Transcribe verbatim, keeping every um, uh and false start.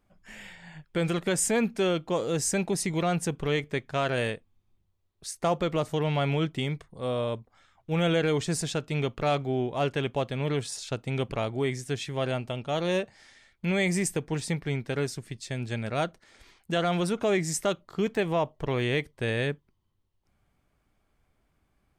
Pentru că sunt, uh, sunt cu siguranță proiecte care stau pe platformă mai mult timp, uh, unele reușesc să-și atingă pragul, altele poate nu reușesc să-și atingă pragul. Există și varianta în care nu există pur și simplu interes suficient generat, dar am văzut că au existat câteva proiecte